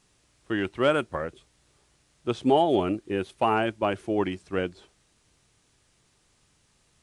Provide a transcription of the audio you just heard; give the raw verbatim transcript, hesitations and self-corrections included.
for your threaded parts. The small one is five by forty threads.